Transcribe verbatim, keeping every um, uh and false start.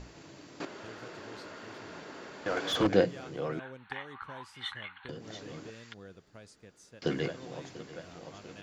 So that your when dairy prices have been where they've been, where the price gets set the